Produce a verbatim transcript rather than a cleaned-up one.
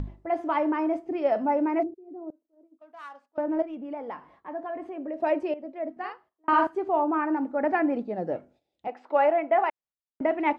Plus Y minus three Y minus three whole square equal to R square എന്നുള്ള രീതിയിലല്ല. അതൊക്കെ അവർ simplify ചെയ്തിട്ട് എടുത്ത ലാസ്റ്റ് ഫോം ആണ് നമുക്കിവിടെ തന്നിരിക്കുന്നത്. എക്സ് സ്ക്വയർ ഉണ്ട്, വൈ ഉണ്ട്, പിന്നെ